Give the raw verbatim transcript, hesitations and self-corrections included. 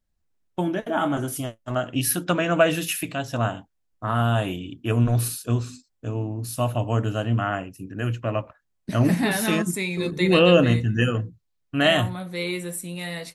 ponderar, mas assim, ela, isso também não vai justificar, sei lá, ai, eu não, eu, eu sou a favor dos animais, entendeu? Tipo, ela é um por Não, cento sim, não tem do nada a ano, ver. entendeu? É, Né? uma vez, assim, é, acho